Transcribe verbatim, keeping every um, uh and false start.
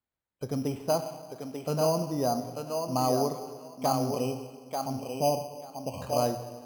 Y gymdeithas, y gymdeithas, yn on fuan, mawr, gamri, gamri, ond dechrau.